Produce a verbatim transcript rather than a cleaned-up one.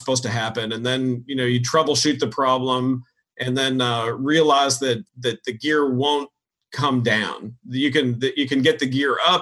supposed to happen. And then, you know, you troubleshoot the problem and then uh, realize that, that the gear won't come down. You can, that you can get the gear up